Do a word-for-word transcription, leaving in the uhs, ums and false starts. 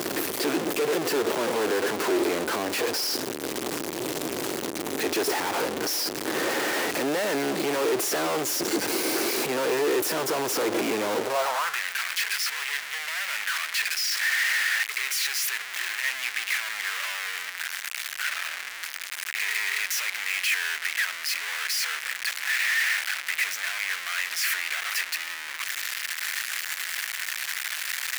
to get them to the point where they're completely unconscious. It just happens. And then, you know, it sounds, you know, it, it sounds almost like, you know, well, I don't want to be unconscious. Well, you're, you're not unconscious. It's just that then you become your own, um, it's like nature becomes your servant. Because now your mind is freed up to do